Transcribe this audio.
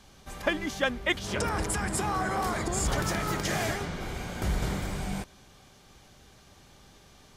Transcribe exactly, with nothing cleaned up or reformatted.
스타일리시한 액션.